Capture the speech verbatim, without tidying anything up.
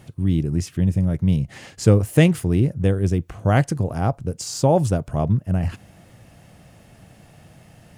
read, at least if you're anything like me. So thankfully, there is a practical app that solves that problem, and I